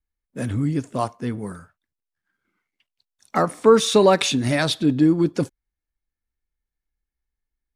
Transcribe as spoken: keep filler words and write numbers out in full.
than who you thought they were. Our first selection has to do with the